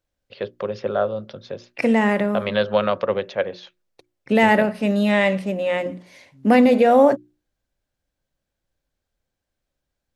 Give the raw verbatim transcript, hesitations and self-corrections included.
ejes por ese lado, entonces también Claro, es bueno aprovechar eso. claro, Ujú. genial, genial. Bueno, yo